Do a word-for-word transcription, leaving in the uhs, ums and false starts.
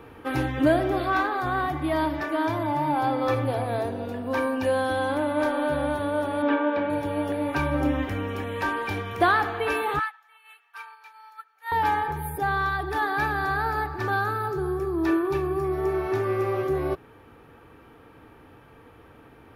menghadiah kalongan bunga, tapi hatiku tersangat malu.